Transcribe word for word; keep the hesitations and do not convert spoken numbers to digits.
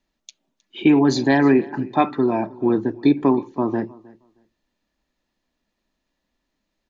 He was very unpopular with the people for that.